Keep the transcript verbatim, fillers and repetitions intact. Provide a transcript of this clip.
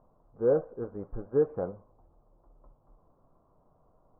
This is the position